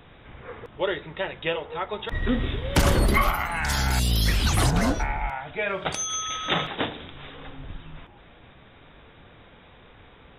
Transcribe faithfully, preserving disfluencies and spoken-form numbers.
What are you, some kind of ghetto taco truck? Ah, ghetto.